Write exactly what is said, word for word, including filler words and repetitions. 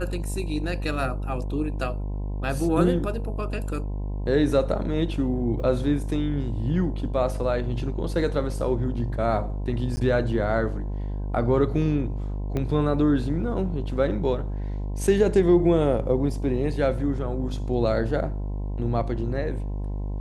tem que seguir naquela altura e tal. Mas voando Sim. ele pode ir pra qualquer canto. É, exatamente. O... Às vezes tem rio que passa lá e a gente não consegue atravessar o rio de carro, tem que desviar de árvore. Agora com, com um planadorzinho, não, a gente vai embora. Você já teve alguma, alguma experiência? Já viu já um urso polar já? No mapa de neve?